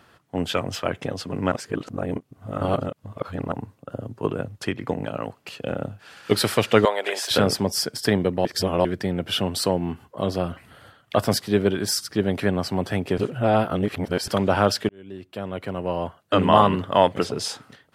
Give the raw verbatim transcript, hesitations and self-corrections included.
hon känns verkligen som en mänsklig skillnad, både tillgångar och... Det är också första gången det inte känns som att Strindberg bara liksom har blivit in en person som... Alltså, att han skriver, skriver en kvinna som man tänker, utan det här skulle ju lika gärna kunna vara en, en man. man. Ja, precis.